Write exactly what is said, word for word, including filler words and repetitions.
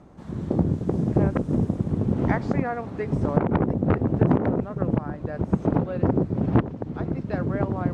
Actually, I don't think so. I think that this is another line that's split. I think that rail line